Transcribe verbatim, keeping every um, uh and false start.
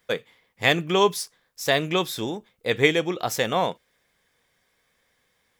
hand gloves send গ্ল'ভছো available আছে ন